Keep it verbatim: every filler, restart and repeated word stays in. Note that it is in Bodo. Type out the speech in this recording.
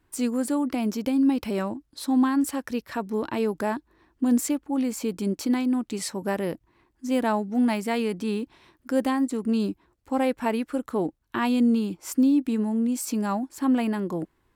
जिगुजौ दाइनजिदाइन मायथाइयाव, समान साख्रि खाबु आय'गआ मोनसे पलिसि दिन्थिनाय नटिस हगारो, जेराव बुंनाय जायो दि गोदान जुगनि फरायफारिफोरखौ आयेननि स्नि बिमुंनि सिङाव सामलायनांगौ।